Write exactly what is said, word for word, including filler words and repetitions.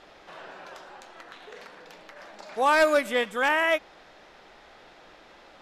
Why would you drag